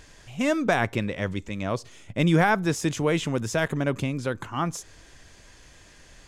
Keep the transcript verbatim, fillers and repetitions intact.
him back into everything else. And you have this situation where the Sacramento Kings are constantly